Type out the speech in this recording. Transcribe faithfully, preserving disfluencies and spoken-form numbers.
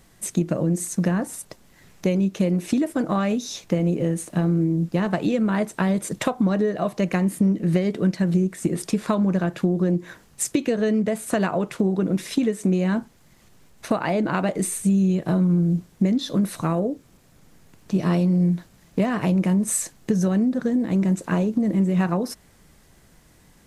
bei uns zu Gast. Danny kennen viele von euch. Danny ist, ähm, ja, war ehemals als Topmodel auf der ganzen Welt unterwegs. Sie ist T V-Moderatorin, Speakerin, Bestseller-Autorin und vieles mehr. Vor allem aber ist sie ähm, Mensch und Frau, die einen, ja, einen ganz besonderen, einen ganz eigenen, einen sehr herausfordernden